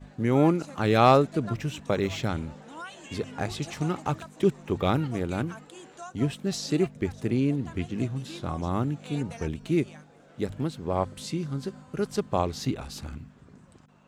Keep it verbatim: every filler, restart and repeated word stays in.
میون عیال تہٕ بہٕ چھُس پریشان زِ اسہِ چھُنہٕ اکھ تیُتھ دکان میلان یُس نہٕ صرف بہترین بجلی ہُند سامان کٕنہِ بلکہ یتھ منز واپسی ہٕنزٕ رٕژٕ پالیسی آسن۔